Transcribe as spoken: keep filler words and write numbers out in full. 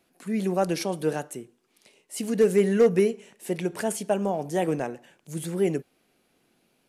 plus il aura de chances de rater. Si vous devez lober, faites-le principalement en diagonale. Vous ouvrez une